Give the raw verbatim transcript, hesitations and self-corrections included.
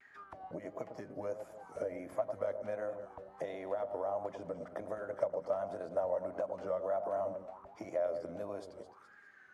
We equipped it with a front-to-back emitter, a wraparound, which has been converted a couple of times. It is now our new double jog wraparound. He has the newest